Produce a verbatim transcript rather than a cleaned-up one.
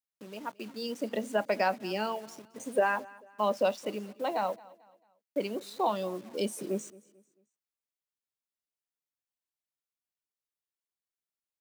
bem rapidinho, sem precisar pegar avião, sem precisar... Nossa, eu acho que seria muito legal. Seria um sonho esse... esse...